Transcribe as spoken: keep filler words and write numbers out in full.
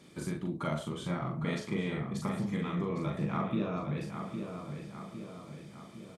desde tu caso? O sea, ¿ves que está funcionando la terapia? ¿Ves?